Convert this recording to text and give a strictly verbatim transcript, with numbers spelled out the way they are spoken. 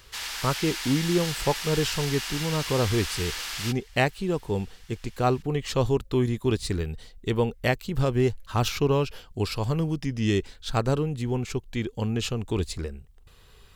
তাঁকে উইলিয়াম ফকনারের সঙ্গে তুলনা করা হয়েছে, যিনি একই রকম একটি কাল্পনিক শহর তৈরি করেছিলেন এবং একইভাবে হাস্যরস ও সহানুভূতি দিয়ে সাধারণ জীবনীশক্তির অন্বেষণ করেছিলেন।